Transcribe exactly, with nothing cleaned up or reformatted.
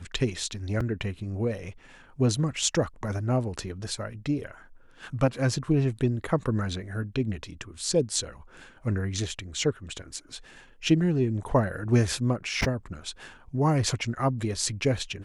of taste in the undertaking way, was much struck by the novelty of this idea, but as it would have been compromising her dignity to have said so, under existing circumstances, she merely inquired, with much sharpness, why such an obvious suggestion